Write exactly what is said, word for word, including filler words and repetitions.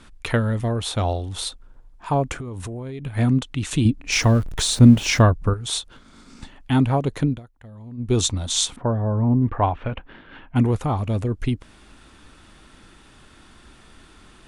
care of ourselves, how to avoid and defeat sharks and sharpers, and how to conduct our own business for our own profit and without other people.